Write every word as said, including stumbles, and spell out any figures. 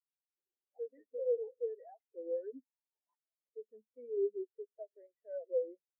So here's the little kid afterwards. You can see he's just suffering terribly